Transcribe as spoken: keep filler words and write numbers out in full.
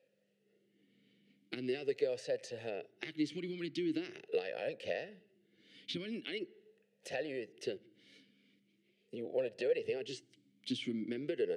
And the other girl said to her, Agnes, what do you want me to do with that? Like, I don't care. She said, I didn't, I didn't tell you to, you want to do anything. I just, just remembered it.